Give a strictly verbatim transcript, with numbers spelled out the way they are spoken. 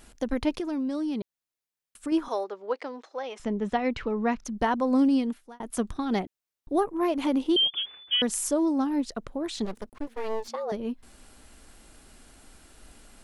The particular millionaire freehold of Wickham Place and desired to erect Babylonian flats upon it. What right had he for so large a portion of the quivering jelly?